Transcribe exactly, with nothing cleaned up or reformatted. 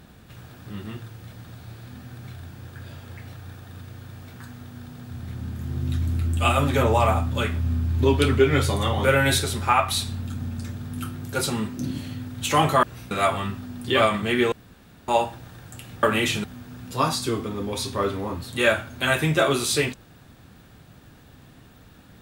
Mm-hmm. Uh, that one's got a lot of, like... A little bit of bitterness on that one. Bitterness, got some hops. Got some strong carbonation to that one. Yeah. Um, maybe a little carbonation. The last two have been the most surprising ones. Yeah, and I think that was the same